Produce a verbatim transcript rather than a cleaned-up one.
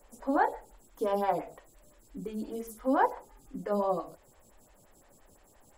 for cat. D is for dog.